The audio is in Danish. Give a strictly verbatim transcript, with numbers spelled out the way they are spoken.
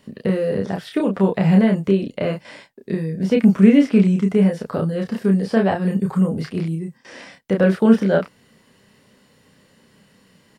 øh, lagt skjul på, at han er en del af, øh, hvis ikke en politisk elite, det er han så kommet efterfølgende, så i hvert fald en økonomisk elite. Da Berlusconi stillede op